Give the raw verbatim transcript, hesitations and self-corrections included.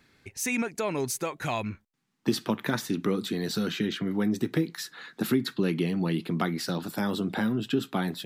see mcdonalds dot com. This podcast is brought to you in association with Wednesday Picks, the free-to-play game where you can bag yourself a thousand pounds just by entering